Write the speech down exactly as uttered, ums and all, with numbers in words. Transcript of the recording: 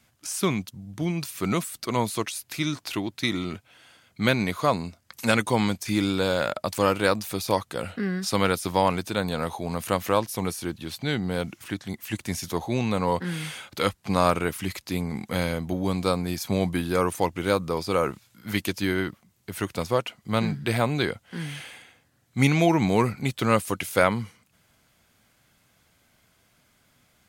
sunt bondförnuft och någon sorts tilltro till människan när det kommer till eh, att vara rädd för saker mm. som är rätt så vanligt i den generationen, framförallt som det ser ut just nu med flykting, flyktingsituationen och mm. att öppnar flyktingboenden eh, i småbyar och folk blir rädda och sådär, vilket ju är fruktansvärt, men mm. det händer ju. Mm. Min mormor nittonhundrafyrtiofem